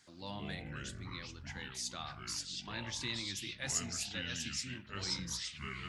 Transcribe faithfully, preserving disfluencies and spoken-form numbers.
lawmakers being able to trade stocks. My understanding is the S E C, the S E C employees